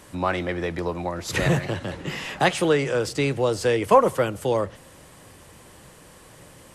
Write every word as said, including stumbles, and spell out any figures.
money, maybe they'd be a little bit more understanding. Actually, uh, Steve was a photo friend for